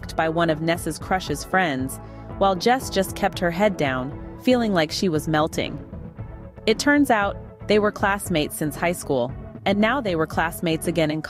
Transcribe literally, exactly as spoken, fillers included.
by one of Ness's crush's friends, while Jess just kept her head down, feeling like she was melting. It turns out they were classmates since high school, and now they were classmates again in college.